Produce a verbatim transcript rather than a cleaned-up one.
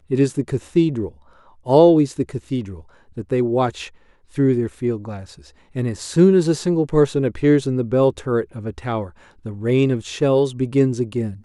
It is the cathedral, always the cathedral, that they watch through their field glasses. And as soon as a single person appears in the bell turret of a tower, the rain of shells begins again.